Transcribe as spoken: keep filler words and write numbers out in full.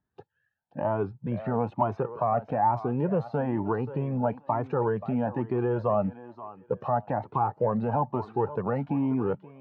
as the Fearless Mindset podcast. And give us a rating, like five-star rating, I think it is, on the podcast platforms. It helps us with the ranking,